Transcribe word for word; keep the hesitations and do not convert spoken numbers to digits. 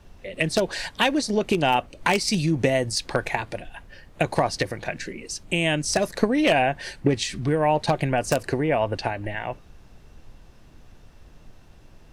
And so I was looking up I C U beds per capita across different countries. And South Korea, which we're all talking about South Korea all the time now,